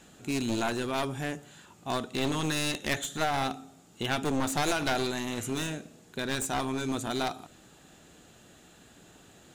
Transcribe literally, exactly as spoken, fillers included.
कि लाजवाब है। और इन्होंने एक्स्ट्रा यहाँ पे मसाला डाल रहे हैं, इसमें कह रहे हैं साहब हमें मसाला